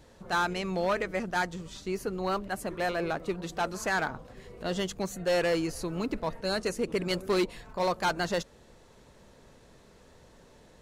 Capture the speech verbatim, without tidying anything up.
Da memória, verdade e justiça no âmbito da Assembleia Legislativa do Estado do Ceará. Então a gente considera isso muito importante. Esse requerimento foi colocado na gestão